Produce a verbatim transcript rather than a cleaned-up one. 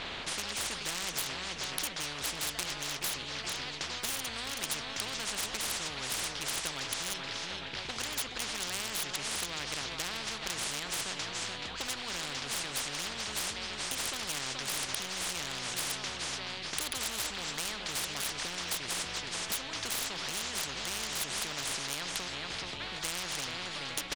felicidade que Deus nos permite. Em nome de todas as pessoas que estão aqui, o grande privilégio de sua agradável presença, comemorando seus lindos e sonhados quinze anos. Todos os momentos marcantes, de muito sorriso desde o seu nascimento, devem